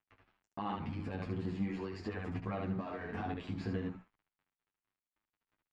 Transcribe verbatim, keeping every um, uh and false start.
on defense, which is usually standard bread and butter, and kind of keeps it in